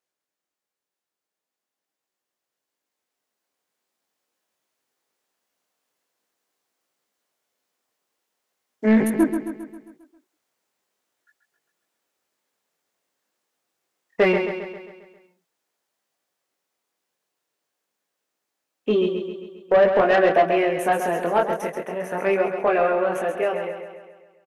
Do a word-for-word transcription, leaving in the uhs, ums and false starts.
Mm, sí. Y podés ponerle también salsa de tomate si te tenés arriba con la verdura salteada.